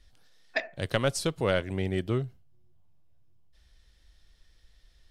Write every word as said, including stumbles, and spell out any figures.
Ouais. Euh, comment tu fais pour arrimer les deux?